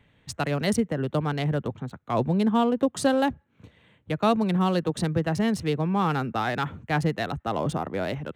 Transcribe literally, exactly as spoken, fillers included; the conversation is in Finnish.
Pormestari on esitellyt oman ehdotuksensa kaupunginhallitukselle. Ja kaupunginhallituksen pitäisi ensi viikon maanantaina käsitellä talousarvioehdot.